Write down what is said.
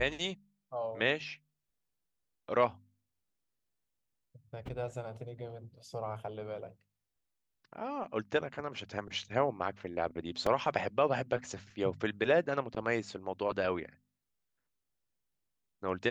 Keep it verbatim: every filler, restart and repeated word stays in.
تاني. اه. ماشي. ره. انت كده زنقتني جامد بسرعة، خلي بالك. اه قلت لك انا مش هتهم مش هتهاون معاك في اللعبه دي بصراحه، بحبها وبحب اكسب فيها، وفي البلاد انا متميز في الموضوع ده قوي يعني. انا قلت